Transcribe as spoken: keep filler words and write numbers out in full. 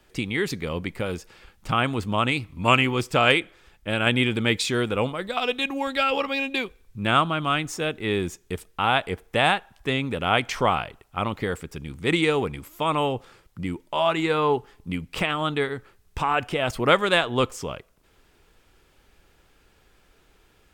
fifteen years ago because time was money, money was tight, and I needed to make sure that, oh my God, it didn't work out. What am I going to do? Now my mindset is if I if that thing that I tried, I don't care if it's a new video, a new funnel, new audio, new calendar, podcast, whatever that looks like.